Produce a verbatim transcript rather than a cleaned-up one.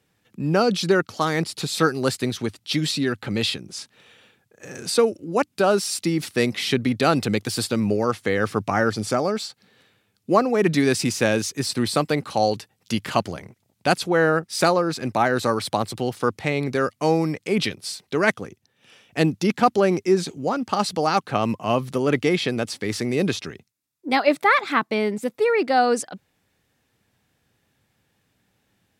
nudge their clients to certain listings with juicier commissions. So what does Steve think should be done to make the system more fair for buyers and sellers? One way to do this, he says, is through something called decoupling. That's where sellers and buyers are responsible for paying their own agents directly. And decoupling is one possible outcome of the litigation that's facing the industry. Now, if that happens, the theory goes,